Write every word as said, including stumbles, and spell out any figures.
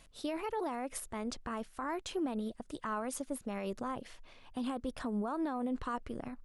Here had Alaric spent by far too many of the hours of his married life, and had become well known and popular.